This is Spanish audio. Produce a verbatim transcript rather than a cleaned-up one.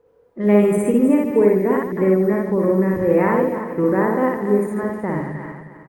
La insignia cuelga de una corona real dorada y esmaltada.